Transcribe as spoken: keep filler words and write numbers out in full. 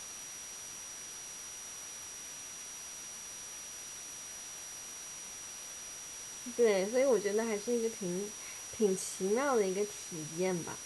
对，所以我觉得还是一个挺挺奇妙的一个体验吧。